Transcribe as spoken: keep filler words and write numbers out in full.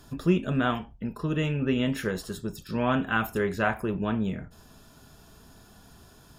Complete amount, including the interest, is withdrawn after exactly one year.